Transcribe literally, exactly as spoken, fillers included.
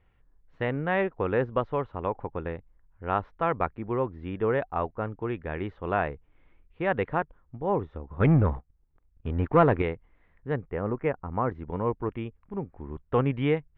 চেন্নাইৰ কলেজ বাছৰ চালকসকলে ৰাস্তাৰ বাকীবোৰক যিদৰে আওকাণ কৰি গাড়ী চলায় সেয়া দেখাত বৰ জঘন্য। এনেকুৱা লাগে যেন তেওঁলোকে আমাৰ জীৱনৰ প্ৰতি কোনো গুৰুত্ব নিদিয়ে।